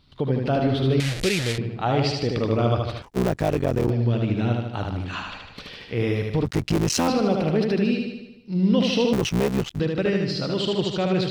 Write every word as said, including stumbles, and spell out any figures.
comentarios le imprimen a este programa una carga de humanidad admirable. Eh, porque quienes hablan a través de mí no son los medios de prensa, no son los cables